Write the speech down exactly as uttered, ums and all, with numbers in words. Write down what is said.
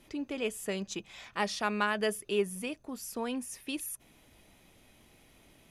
muito interessante, as chamadas execuções fiscais.